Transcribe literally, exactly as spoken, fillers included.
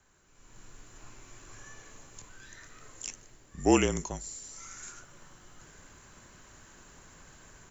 боленко